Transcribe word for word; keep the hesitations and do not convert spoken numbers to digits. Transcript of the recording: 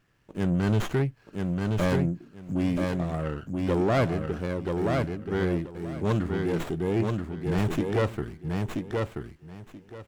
in ministry, in ministry, and we and are we delighted are to have delighted very wonderful guest today, wonderful guest Nancy Guthrie, Nancy Guthrie, Nancy Guthrie.